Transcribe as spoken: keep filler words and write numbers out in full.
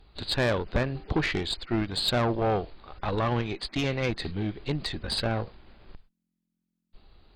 The tail then pushes through the cell wall, allowing its D N A to move into the cell.